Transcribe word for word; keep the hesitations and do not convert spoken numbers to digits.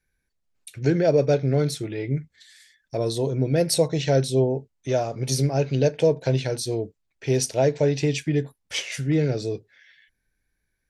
Will mir aber bald einen neuen zulegen. Aber so im Moment zocke ich halt so, ja, mit diesem alten Laptop kann ich halt so P S drei Qualitätsspiele spielen, also